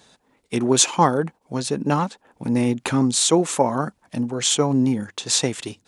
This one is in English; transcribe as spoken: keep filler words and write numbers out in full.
It was hard, was it not, when they had come so far and were so near to safety?